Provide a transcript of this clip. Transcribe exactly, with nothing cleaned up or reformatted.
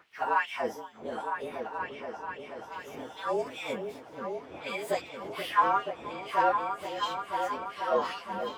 I has no end. It's like how how how